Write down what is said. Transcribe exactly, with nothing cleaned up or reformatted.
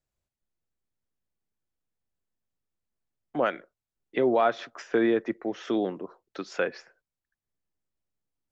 Mano, eu acho que seria tipo o segundo, que tu disseste.